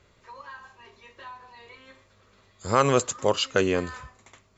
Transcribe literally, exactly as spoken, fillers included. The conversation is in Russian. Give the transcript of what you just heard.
ганвест порш кайен